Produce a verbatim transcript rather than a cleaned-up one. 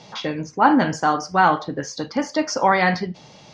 actions lend themselves well to the statistics-oriented